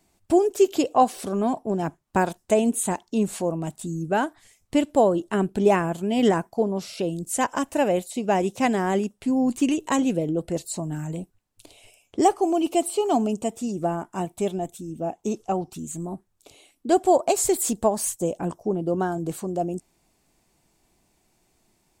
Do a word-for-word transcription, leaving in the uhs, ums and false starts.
Punti che offrono una partenza informativa per poi ampliarne la conoscenza attraverso i vari canali più utili a livello personale. La comunicazione aumentativa alternativa e autismo. Dopo essersi poste alcune domande fondamentali